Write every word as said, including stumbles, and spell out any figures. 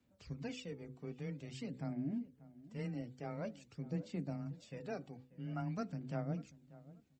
Chuda shebe kudun deshi tang, tene jaga ki chuda chi tang cheda tu, nangda tang jaga ki